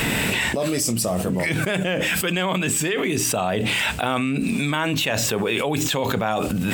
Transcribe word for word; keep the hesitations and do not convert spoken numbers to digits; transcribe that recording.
Love me some soccer ball. But no, on the serious side, um, Manchester, we always talk about the,